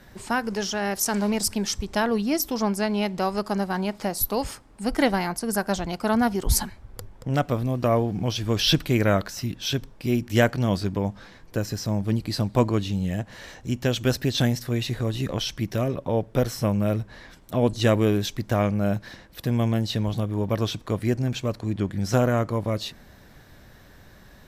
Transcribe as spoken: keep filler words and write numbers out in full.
Fakt, że w sandomierskim szpitalu jest urządzenie do wykonywania testów wykrywających zakażenie koronawirusem. Na pewno dał możliwość szybkiej reakcji, szybkiej diagnozy, bo testy są, wyniki są po godzinie i też bezpieczeństwo, jeśli chodzi o szpital, o personel, o oddziały szpitalne. W tym momencie można było bardzo szybko w jednym przypadku i drugim zareagować.